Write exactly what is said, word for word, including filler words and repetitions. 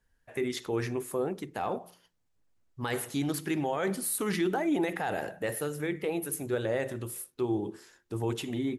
característica hoje no funk e tal, mas que nos primórdios surgiu daí, né, cara? Dessas vertentes, assim, do eletro, do, do, do Voltmix,